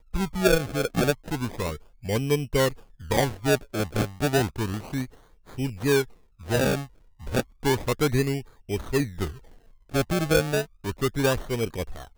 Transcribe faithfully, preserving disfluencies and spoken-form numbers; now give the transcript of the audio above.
তৃতীয়াংশের আরেকটি বিষয় মন্বন্তর, দশদেব ও ভাগ্যবন্ত ঋষি, সূর্য, যম, ভক্ত, শতধেনু ও সৈদ্য, চতুর্বর্ণ ও চতুরাশ্রমের কথা।